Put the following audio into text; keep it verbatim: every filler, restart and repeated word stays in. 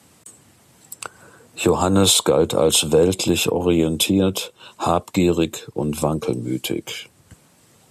Johannes galt als weltlich orientiert, habgierig und wankelmütig.